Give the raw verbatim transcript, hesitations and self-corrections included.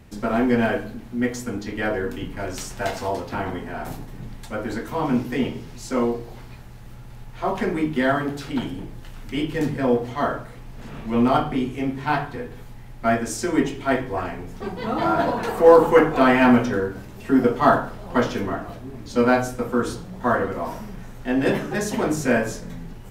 But I'm going to mix them together because that's all the time we have. But there's a common theme. So how can we guarantee Beacon Hill Park will not be impacted by the sewage pipeline, uh, four foot diameter through the park, question mark. So that's the first part of it all. And then this one says,